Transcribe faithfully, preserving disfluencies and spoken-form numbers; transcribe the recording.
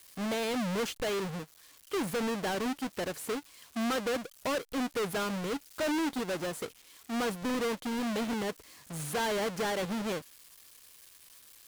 میں مشتعل ہوں کہ زمینداروں کی طرف سے مدد اور انتظام میں کمی کی وجہ سے مزدوروں کی محنت ضائع جا رہی ہے۔